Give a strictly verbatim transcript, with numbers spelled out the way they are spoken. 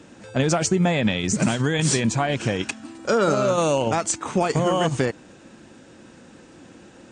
And it was actually mayonnaise, and I ruined the entire cake. Ugh, oh. That's quite oh. horrific.